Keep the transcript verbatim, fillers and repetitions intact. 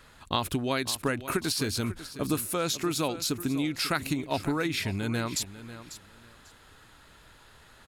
after widespread criticism of the first results of the new tracking operation announced.